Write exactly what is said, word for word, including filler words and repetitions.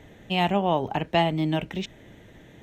ar ôl ar ben un o'r grisiau.